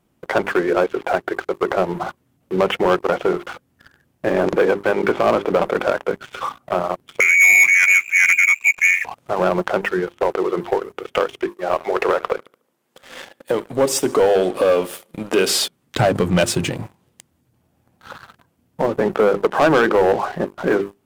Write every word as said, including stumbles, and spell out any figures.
country, ISIS tactics have become much more aggressive, and they have been dishonest about their tactics. Uh, around the country have felt it was important to start speaking out more directly. And what's the goal of this type of messaging? Well, I think the, the primary goal is